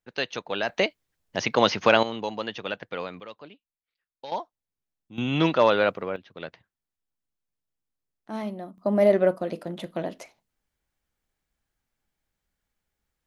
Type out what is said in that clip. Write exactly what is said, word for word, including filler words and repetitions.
de chocolate, así como si fuera un bombón de chocolate, pero en brócoli, o nunca volver a probar el chocolate. Ay, no, comer el brócoli con chocolate.